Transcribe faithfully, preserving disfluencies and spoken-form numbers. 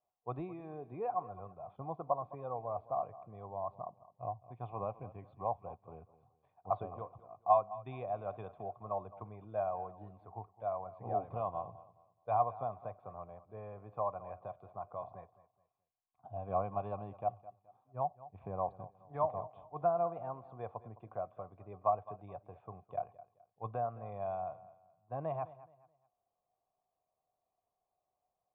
Och det är ju det är annorlunda. För du måste balansera och vara stark med att vara snabb. Ja, det kanske var därför det inte gick så bra för dig på det. Alltså, jag, ja, det eller att det är två komma noll i promille och jeans och skjorta och en cigarr. Oh, det här var svensexan, hörni. Det, vi tar den i ett eftersnackavsnitt. Eh, vi har ju Maria Mikael. Ja. I flera avsnitt. Ja, och där har vi en som vi har fått mycket cred för, vilket är varför dieter funkar. Och den är, den är häftig.